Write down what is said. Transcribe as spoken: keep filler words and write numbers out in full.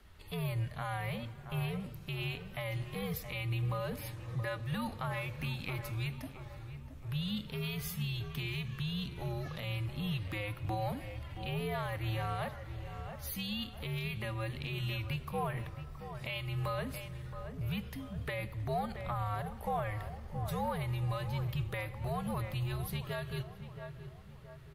N I M A L S, animals. W I T H with B A C K B O N E, backbone. A R E R C A L L E T, cold. Animals with backbone are called. जो animal जिनकी backbone होती है उसे क्या कहते हैं?